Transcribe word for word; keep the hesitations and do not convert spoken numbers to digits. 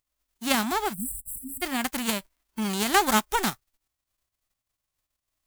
என் அம்மாவை நடத்துறிய நீ எல்லாம் ஒரு அப்பனா?